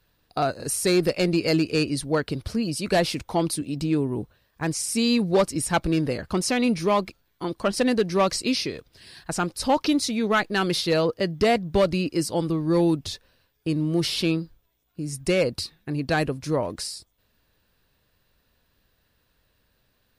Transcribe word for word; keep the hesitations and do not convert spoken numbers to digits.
uh, say the N D L E A is working, please, you guys should come to Idi-Oro and see what is happening there concerning drug um, concerning the drugs issue. As I'm talking to you right now, Michelle, a dead body is on the road in Mushin. He's dead and he died of drugs.